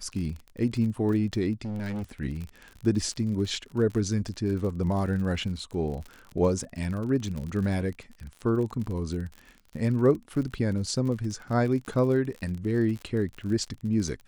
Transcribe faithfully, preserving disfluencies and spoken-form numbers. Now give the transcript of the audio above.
Dostoevsky, eighteen forty to eighteen ninety-three, the distinguished representative of the modern Russian school, was an original, dramatic, and fertile composer, and wrote for the piano some of his highly colored and very characteristic music,